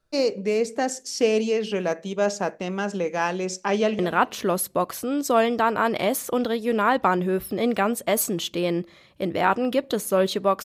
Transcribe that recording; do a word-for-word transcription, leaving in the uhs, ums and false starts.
de estas series relativas a temas legales hay algo. Radschlossboxen sollen dann an Ess- und Regionalbahnhöfen in ganz Essen stehen. In Werden gibt es solche Boxen